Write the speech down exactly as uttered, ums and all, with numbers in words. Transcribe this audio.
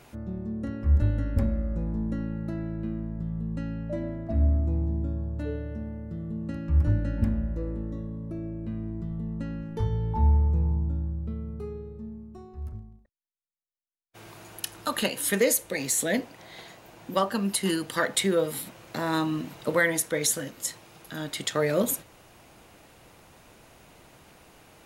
Okay, for this bracelet, welcome to part two of um, awareness bracelet uh, tutorials.